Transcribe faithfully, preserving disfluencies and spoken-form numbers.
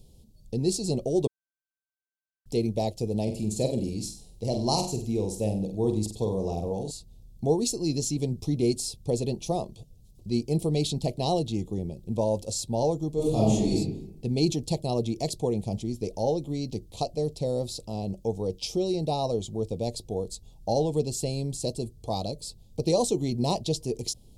and this is an older dating back to the nineteen seventies. They had lots of deals then that were these plurilaterals. More recently, this even predates President Trump. The Information Technology Agreement involved a smaller group of countries, the major technology exporting countries. They all agreed to cut their tariffs on over a trillion dollars worth of exports all over the same sets of products. But they also agreed not just to ex-